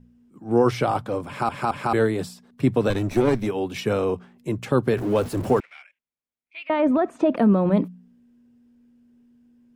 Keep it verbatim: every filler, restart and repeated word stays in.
Rorschach of how, how, how various people that enjoyed the old show interpret what's important about it. Hey guys, let's take a moment